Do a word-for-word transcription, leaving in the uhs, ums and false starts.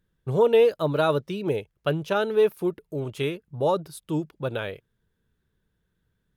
उन्होंने अमरावती में पंचानवे फ़ुट ऊंचे बौद्ध स्तूप बनाए।